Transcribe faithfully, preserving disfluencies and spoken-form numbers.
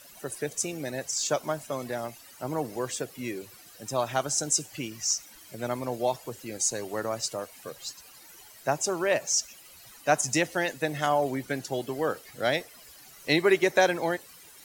for fifteen minutes, shut my phone down. I'm going to worship you until I have a sense of peace. And then I'm going to walk with you and say, where do I start first? That's a risk. That's different than how we've been told to work, right? Anybody get that in Orient?